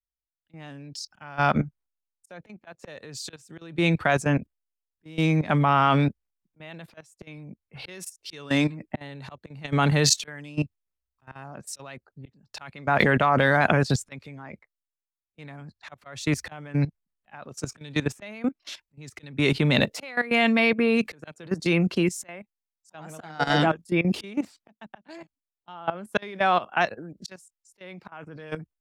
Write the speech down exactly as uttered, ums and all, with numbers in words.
And, um, so I think that's it, is just really being present, being a mom, manifesting his healing and helping him on his journey. Uh, so like you talking about your daughter, I I was just thinking like, you know, how far she's come and Atlas is gonna do the same. He's gonna be a humanitarian maybe, 'cause that's what his gene keys say. So I'm gonna learn more Awesome. about gene keys. Um, so, you know, I just staying positive